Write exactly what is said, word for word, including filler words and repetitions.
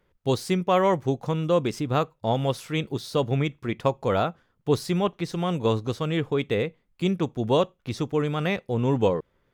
পশ্চিম পাৰৰ ভূখণ্ড বেছিভাগ অমসৃণ উচ্চভূমিত পৃথক কৰা, পশ্চিমত কিছুমান গছ-গছনিৰ সৈতে, কিন্তু পূবত কিছু পৰিমাণে অনুৰ্বৰ।